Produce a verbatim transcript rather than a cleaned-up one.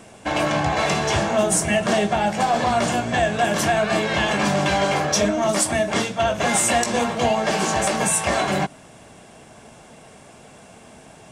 General Smedley Butler was a military man. General Smedley Butler said the war is just a scam.